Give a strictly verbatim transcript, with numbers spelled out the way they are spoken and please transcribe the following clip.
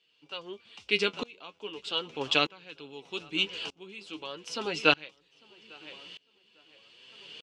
जानता हूँ कि जब कोई आपको नुकसान पहुँचाता है तो वो खुद भी वही जुबान समझता है।